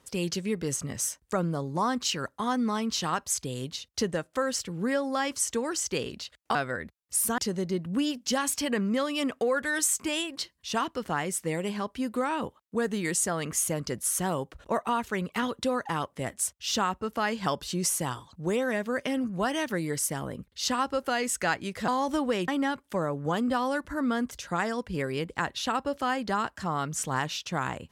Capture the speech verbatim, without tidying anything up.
stage of your business. From the launch your online shop stage to the first real-life store stage. Covered. Sign to the did we just hit a million orders stage? Shopify's there to help you grow. Whether you're selling scented soap or offering outdoor outfits, Shopify helps you sell. Wherever and whatever you're selling, Shopify's got you all the way. Sign up for a one dollar per month trial period at shopify.com slash try.